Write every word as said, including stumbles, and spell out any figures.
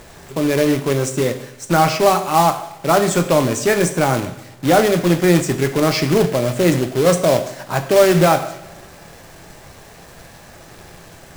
von der Leyen koja nas je snašla, a radi se o tome, s jedne strane, javljene poljoprivrednici preko naših grupa na Facebooku i ostalo, a to je da